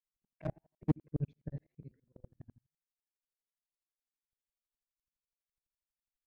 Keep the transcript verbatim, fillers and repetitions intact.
Cap tipus de figura.